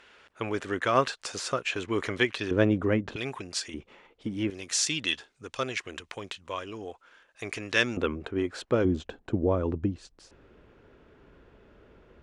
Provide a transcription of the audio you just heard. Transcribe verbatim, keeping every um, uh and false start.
and with regard to such as were convicted of any great delinquency, he even exceeded the punishment appointed by law, and condemned them to be exposed to wild beasts.